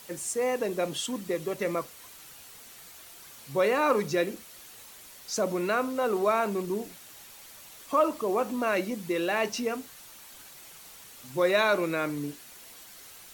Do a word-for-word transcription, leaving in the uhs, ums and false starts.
seeɗa ngam sudde dote makko. Boyaaru jali sabu namnal waandu ndu, holko watma yidde laaciyam? Boyaaru namni,